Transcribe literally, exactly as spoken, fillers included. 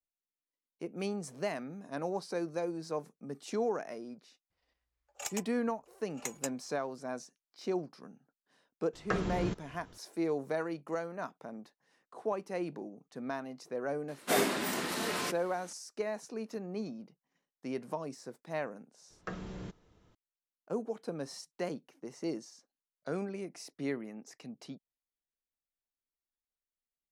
It means them, and also those of maturer age, who do not think of themselves as children, but who may perhaps feel very grown up and quite able to manage their own affairs, so as scarcely to need the advice of parents. Oh, what a mistake this is! Only experience can teach